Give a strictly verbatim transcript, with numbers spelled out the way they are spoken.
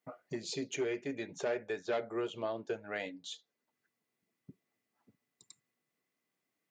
is situated inside the Zagros mountain range.